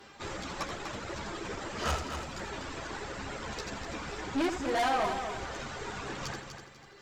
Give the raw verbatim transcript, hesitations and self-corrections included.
You slow.